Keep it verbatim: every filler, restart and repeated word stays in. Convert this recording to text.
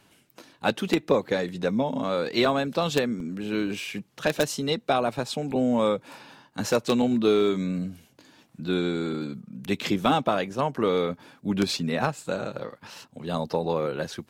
À toute époque, hein, évidemment. Euh, et en même temps, j'aime, je, je suis très fasciné par la façon dont euh, un certain nombre de, de d'écrivains, par exemple, euh, ou de cinéastes, hein, on vient d'entendre La Soupe